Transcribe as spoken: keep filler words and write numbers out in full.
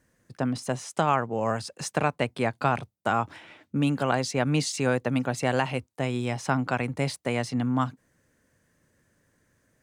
tämmöistä Star Wars-strategiakarttaa, minkälaisia missioita, minkälaisia lähettäjiä, sankarin testejä sinne mahtuu?